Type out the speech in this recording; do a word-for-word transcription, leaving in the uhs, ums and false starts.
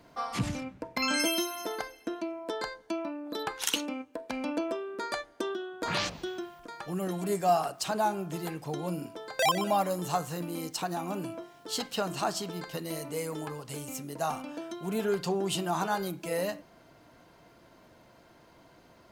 오늘 우리가 찬양 드릴 곡은 목마른 사슴이 찬양은 시편 사십이 편의 내용으로 되어 있습니다. 우리를 도우시는 하나님께